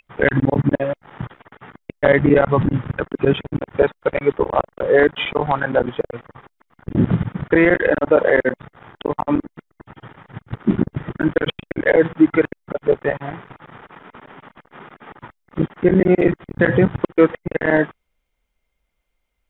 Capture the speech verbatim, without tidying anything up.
Add mode में ID आप अपनी एप्लीकेशन में प्रेस करेंगे तो आपका एड शो होने लग जाएगा। क्रिएट अनदर एड, तो हम इंटरेस्टिंग एड्स भी क्रिएट कर देते हैं। इसके लिए सेटिंग्स को जो थी एड